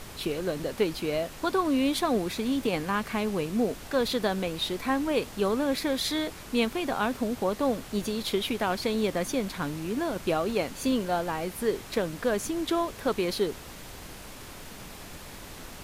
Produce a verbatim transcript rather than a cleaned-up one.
绝伦的对决。活动于上午十一点拉开帷幕，各式的美食摊位、游乐设施、免费的儿童活动以及持续到深夜的现场娱乐表演，吸引了来自整个新州，特别是